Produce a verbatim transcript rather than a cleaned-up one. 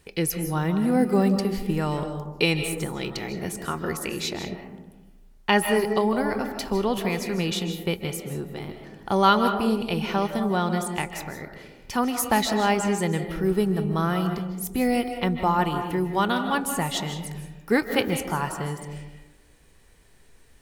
is one you are going to feel instantly during this conversation. As the owner of Total Transformation Fitness Movement, along with being a health and wellness expert, Tony specializes in improving the mind, spirit, and body through one-on-one sessions, group fitness classes,